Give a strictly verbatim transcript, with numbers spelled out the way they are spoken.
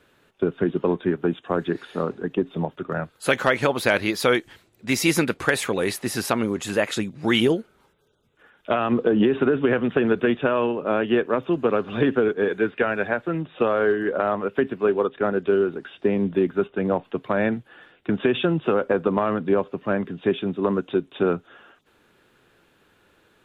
the feasibility of these projects so it gets them off the ground. So, Craig, help us out here. So this isn't a press release. This is something which is actually real? Um, uh, yes, it is. We haven't seen the detail uh, yet, Russell, but I believe it, it is going to happen. So um, effectively what it's going to do is extend the existing off-the-plan concession. So at the moment, the off-the-plan concessions are limited to